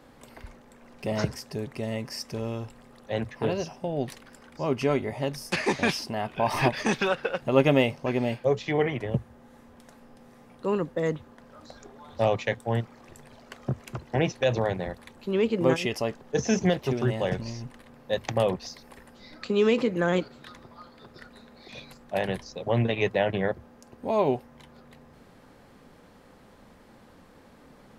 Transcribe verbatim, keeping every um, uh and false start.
Gangsta, gangsta. And how does it hold? Whoa, Joe, your head's gonna snap off. Hey, look at me, look at me. Oh, gee, what are you doing? Going to bed. Oh, checkpoint. How many beds are in there? Can you make it night? Mochi, it's like this is meant for three players, at most. Can you make it night? And it's when they get down here. Whoa.